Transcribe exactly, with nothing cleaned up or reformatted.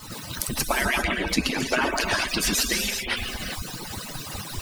inspiring people to give back, to sustain.